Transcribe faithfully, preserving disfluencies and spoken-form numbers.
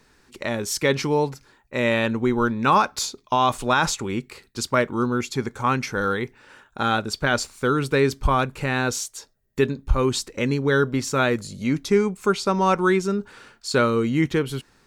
as scheduled, and we were not off last week, despite rumors to the contrary. Uh, this past Thursday's podcast didn't post anywhere besides YouTube for some odd reason, so YouTube's